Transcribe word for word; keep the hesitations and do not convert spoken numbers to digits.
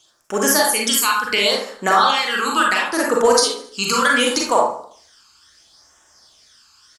புதுசா செஞ்சு சாப்பிட்டு நாலாயிரம் ரூபாய் டாக்டருக்கு போச்சு. இதோட நிறுத்திக்கோ.